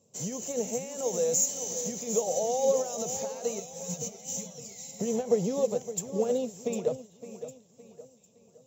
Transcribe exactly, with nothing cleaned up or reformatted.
You can handle this. You can go all around the patio. Remember, you have a twenty feet of